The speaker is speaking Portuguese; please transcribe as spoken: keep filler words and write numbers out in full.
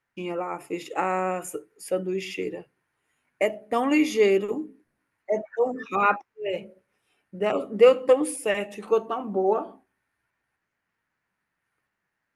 Tinha lá a feixe a sa sanduicheira. É tão ligeiro, é tão rápido, é. Deu deu tão certo, ficou tão boa.